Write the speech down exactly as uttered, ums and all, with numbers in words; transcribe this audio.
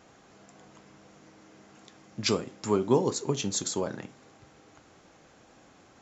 джой твой голос очень сексуальный